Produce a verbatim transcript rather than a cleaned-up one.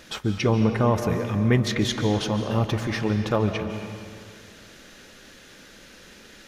with John McCarthy and Minsky's course on artificial intelligence.